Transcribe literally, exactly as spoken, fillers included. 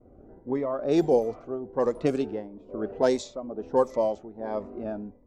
we are able, through productivity gains, to replace some of the shortfalls we have in